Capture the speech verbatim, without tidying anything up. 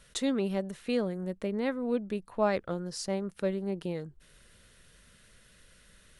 Toomey had the feeling that they never would be quite on the same footing again.